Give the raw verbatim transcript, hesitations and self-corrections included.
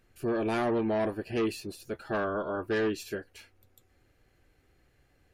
For allowable modifications to the car are very strict.